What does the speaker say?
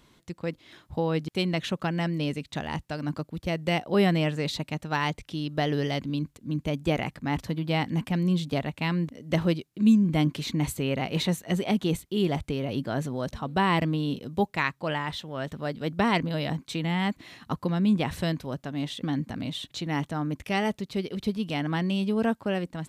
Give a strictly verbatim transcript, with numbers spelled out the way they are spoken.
hogy, hogy tényleg sokan nem nézik családtagnak a kutyát, de olyan érzéseket vált ki belőled, mint, mint egy gyerek, mert hogy ugye nekem nincs gyerekem, de hogy minden kis neszére, és ez, ez egész életére igaz volt. Ha bármi bokákolás volt, vagy, vagy bármi olyat csinált, akkor már mindjárt fönt voltam, és mentem, és csináltam, amit kellett, úgyhogy, úgyhogy igen, már négy órakor levittem,